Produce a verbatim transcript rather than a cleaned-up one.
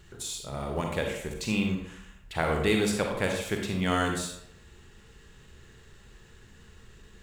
Uh, one catch for fifteen. Tyler Davis, couple catches for fifteen yards.